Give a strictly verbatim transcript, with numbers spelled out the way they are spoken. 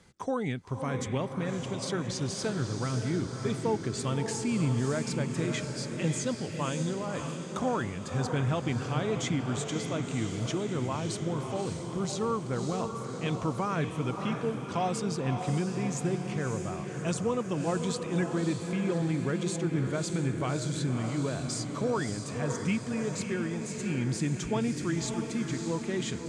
Corient provides wealth management services centered around you. They focus on exceeding your expectations and simplifying your life. Corient has been helping high achievers just like you enjoy their lives more fully, preserve their wealth, and provide for the people, causes, and communities they care about. As one of the largest integrated fee-only registered investment advisors in the U S, Corient has deeply experienced teams in twenty-three strategic locations.